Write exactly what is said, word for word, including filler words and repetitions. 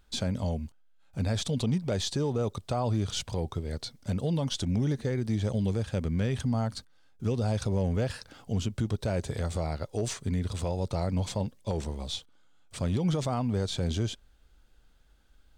zijn oom. En hij stond er niet bij stil welke taal hier gesproken werd. En ondanks de moeilijkheden die zij onderweg hebben meegemaakt, wilde hij gewoon weg om zijn puberteit te ervaren. Of in ieder geval wat daar nog van over was. Van jongs af aan werd zijn zus